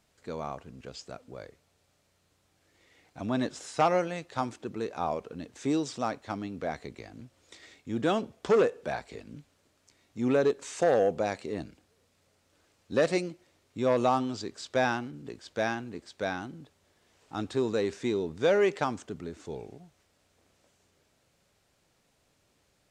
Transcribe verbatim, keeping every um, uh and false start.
go out in just that way. And when it's thoroughly, comfortably out and it feels like coming back again, you don't pull it back in, you let it fall back in, letting your lungs expand, expand, expand, until they feel very comfortably full,